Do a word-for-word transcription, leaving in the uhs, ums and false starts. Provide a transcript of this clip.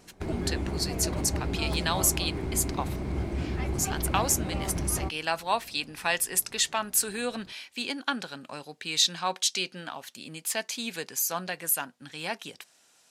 Punkte Positionspapier hinausgehen, ist offen. Russlands Außenminister Sergei Lawrow jedenfalls ist gespannt zu hören, wie in anderen europäischen Hauptstädten auf die Initiative des Sondergesandten reagiert wird.